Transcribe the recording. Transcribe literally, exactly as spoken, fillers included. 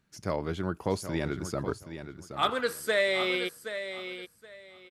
television. We're close to the end of December. I'm gonna say. I'm gonna say